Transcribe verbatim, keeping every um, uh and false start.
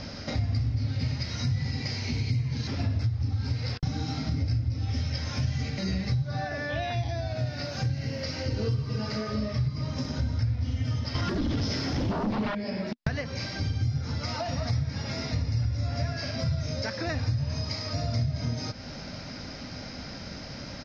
Dale. Cakep.